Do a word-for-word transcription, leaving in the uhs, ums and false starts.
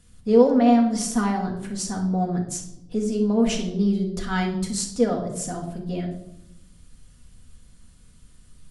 The old man was silent for some moments. His emotion needed time to still itself again.